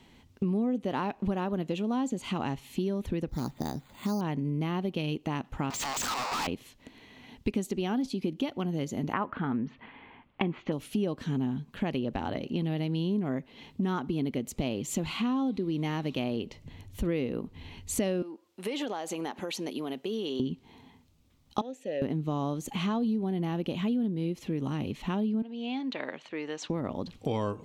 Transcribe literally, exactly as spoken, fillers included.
more that I, what I want to visualize is how I feel through the process, how I navigate that process of life. Because to be honest, you could get one of those end outcomes and still feel kind of cruddy about it. You know what I mean? Or not be in a good space. So how do we navigate through? So visualizing that person that you want to be also involves how you want to navigate, how you want to move through life, how you want to meander through this world. Or